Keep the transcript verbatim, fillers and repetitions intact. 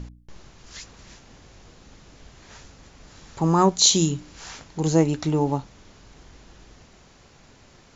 помолчи грузовик лева